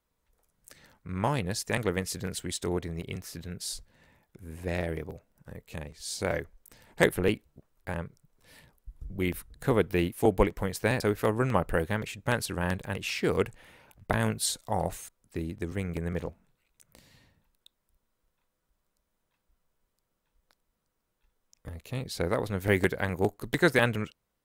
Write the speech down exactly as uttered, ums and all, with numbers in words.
minus the angle of incidence we stored in the incidence variable. Okay, so hopefully um, we've covered the four bullet points there. So if I run my program, it should bounce around and it should bounce off the, the ring in the middle. Okay, so that wasn't a very good angle because the